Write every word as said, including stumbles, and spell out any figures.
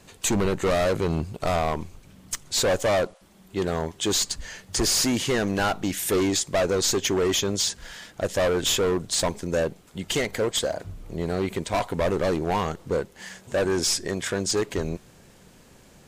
two-minute drive, and um, so I thought, you know, just to see him not be fazed by those situations, I thought it showed something that you can't coach that. You know, you can talk about it all you want, but that is intrinsic, and